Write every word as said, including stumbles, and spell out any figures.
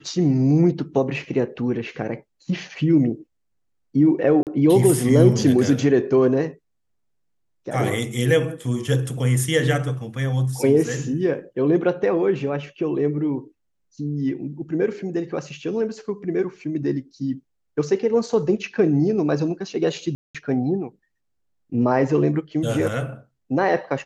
assisti muito Pobres Criaturas, cara. Que filme. E o, é o Que Yorgos filme, né, Lanthimos, o cara? diretor, né? Ah, Cara, e- ele é, tu, já, tu conhecia já, tu acompanha outros filmes dele? conhecia. Eu lembro até hoje. Eu acho que eu lembro que o, o primeiro filme dele que eu assisti, eu não lembro se foi o primeiro filme dele que. Eu sei que ele lançou Dente Canino, mas eu nunca cheguei a assistir Dente Canino. Mas eu lembro que um dia, Aham. na época, acho